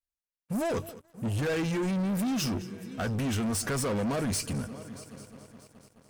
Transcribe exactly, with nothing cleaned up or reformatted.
«Вот, я ее и не вижу», — обиженно сказала Марыськина.